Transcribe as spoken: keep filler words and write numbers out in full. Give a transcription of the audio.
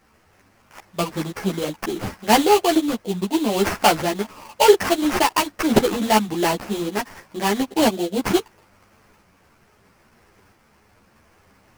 Bakuvuluthile yalithe. Ngale kwelinye igumbi kunowesifazane olikhamisa alicishe ilambu lakhe yena ngale kuya ngokuthi